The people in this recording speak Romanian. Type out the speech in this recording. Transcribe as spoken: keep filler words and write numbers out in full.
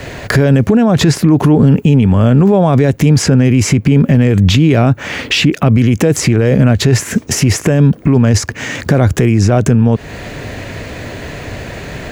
Că ne punem acest lucru în inimă, nu vom avea timp să ne risipim energia și abilitățile în acest sistem lumesc caracterizat în mod